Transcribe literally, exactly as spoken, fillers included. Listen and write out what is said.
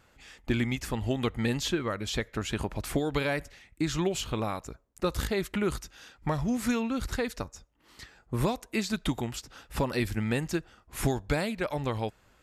De limiet van honderd mensen, waar de sector zich op had voorbereid, is losgelaten. Dat geeft lucht. Maar hoeveel lucht geeft dat? Wat is de toekomst van evenementen voorbij de anderhalf?